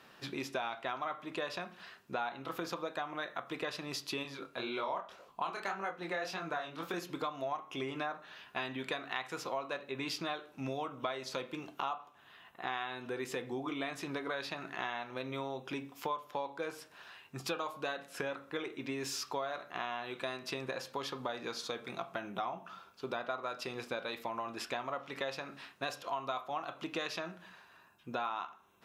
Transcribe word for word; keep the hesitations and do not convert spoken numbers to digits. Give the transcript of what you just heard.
is the camera application. The interface of the camera application is changed a lot. On the camera application, the interface become more cleaner and you can access all that additional mode by swiping up, and there is a Google Lens integration, and when you click for focus, instead of that circle it is square, and you can change the exposure by just swiping up and down. So that are the changes that I found on this camera application. Next, on the phone application, the